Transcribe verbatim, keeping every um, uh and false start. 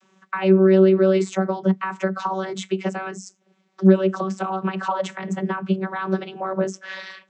I really, really struggled after college because I was really close to all of my college friends, and not being around them anymore was